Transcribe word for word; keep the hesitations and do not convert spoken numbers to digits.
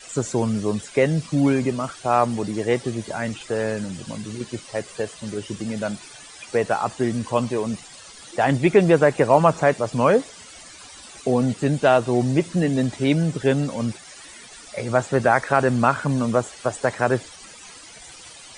das so ein, so ein Scan-Tool gemacht haben, wo die Geräte sich einstellen und wo man Beweglichkeitstests und solche Dinge dann später abbilden konnte. Und da entwickeln wir seit geraumer Zeit was Neues und sind da so mitten in den Themen drin. Und ey, was wir da gerade machen und was, was da gerade